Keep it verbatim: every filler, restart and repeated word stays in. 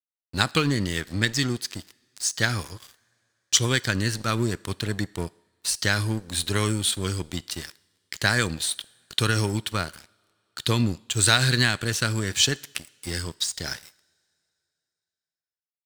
Naplnenie v medziľudských vzťahoch človeka nezbavuje potreby po vzťahu k zdroju svojho bytia, k tajomstvu, ktoré ho utvára, k tomu, čo zahŕňa a presahuje všetky jeho vzťahy.